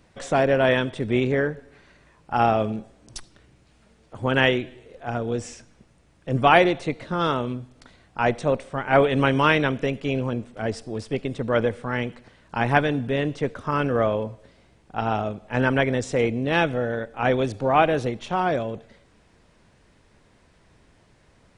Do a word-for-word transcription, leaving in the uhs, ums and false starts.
Excited I am to be here. Um, when I uh, was invited to come, I told Frank, I, in my mind I'm thinking when I was speaking to Brother Frank, I haven't been to Conroe, uh, and I'm not going to say never. I was brought as a child.